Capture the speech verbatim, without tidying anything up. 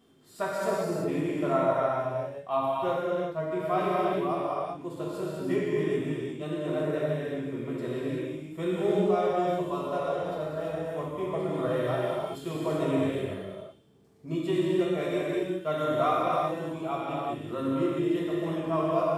Success degree करा रहा है। आफ्टर थर्टी फाइव के बाद आपको सक्सेस रेट मिलेगी, यानी जगह फिल्में चलेगी। फिल्मों का जो सफलता का प्रतिशत है वो फोर्टी परसेंट रहेगा, उसके ऊपर नहीं रहेगा। नीचे इसका कैरियर का जो ग्राफ है, जो कि आपने रणवीर विजय कपूर लिखा हुआ